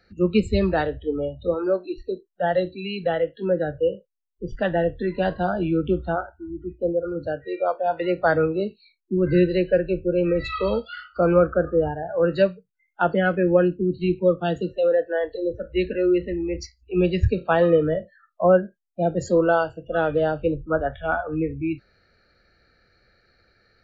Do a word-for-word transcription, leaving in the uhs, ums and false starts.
जो कि same directory में है। तो हम लोग इसके डायरेक्टली डायरेक्टरी में जाते हैं। इसका डायरेक्टरी क्या था, यूट्यूब था। तो यूट्यूब के अंदर हम लोग जाते हैं तो आप यहाँ पे देख पा रहे होंगे कि वो धीरे धीरे करके पूरे इमेज को कन्वर्ट करते जा रहा है। और जब आप यहाँ पे one two three four five six seven eight nine ten ये सब देख रहे हो, ये सब इमेज इमेजेस के फाइल नेम है। और यहाँ पे सोलह सत्रह आ गया, फिर इसके बाद अठारह उन्नीस बीस